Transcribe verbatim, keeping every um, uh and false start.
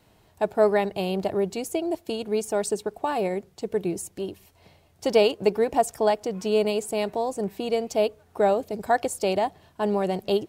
a program aimed at reducing the feed resources required to produce beef. To date, the group has collected D N A samples and feed intake, growth, and carcass data on more than eight